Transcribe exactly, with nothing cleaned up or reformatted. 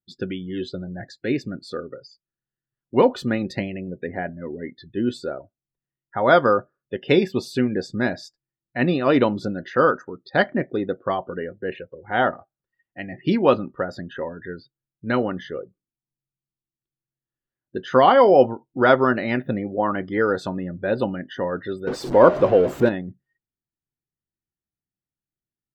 to be used in the next basement service, Wilkes maintaining that they had no right to do so. However, the case was soon dismissed. Any items in the church were technically the property of Bishop O'Hara, and if he wasn't pressing charges, no one should. The trial of Reverend Anthony Warner-Giras on the embezzlement charges that sparked the whole thing